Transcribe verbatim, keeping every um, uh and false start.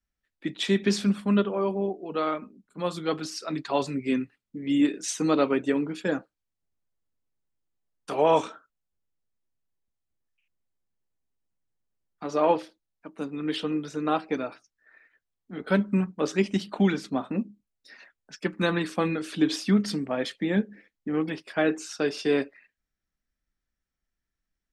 Budget bis fünfhundert Euro oder können wir sogar bis an die tausend gehen? Wie sind wir da bei dir ungefähr? Doch, pass auf. Ich habe da nämlich schon ein bisschen nachgedacht. Wir könnten was richtig Cooles machen. Es gibt nämlich von Philips Hue zum Beispiel die Möglichkeit, solche